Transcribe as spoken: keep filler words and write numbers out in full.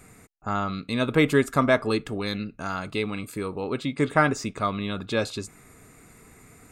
Um, you know, the Patriots come back late to win, uh, game-winning field goal, which you could kind of see coming. You know, the Jets just